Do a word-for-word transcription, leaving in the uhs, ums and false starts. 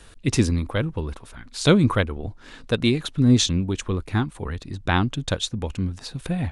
It is an incredible little fact, so incredible that the explanation which will account for it is bound to touch the bottom of this affair.